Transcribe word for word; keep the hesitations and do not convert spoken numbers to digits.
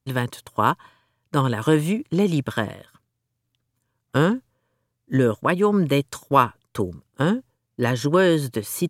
vingt-trois, dans la revue Les Libraires. un. Le Royaume des Trois, tome un, La joueuse de cité